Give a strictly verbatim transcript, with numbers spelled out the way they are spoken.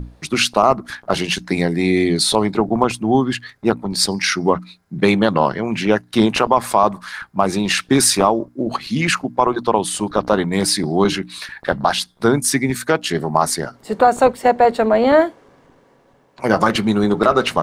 do estado, a gente tem ali sol entre algumas nuvens e a condição de chuva bem menor. É um dia quente, abafado, mas em especial o risco para o litoral sul catarinense hoje é bastante significativo, Márcia. Situação que se repete amanhã? Olha, vai diminuindo gradativamente.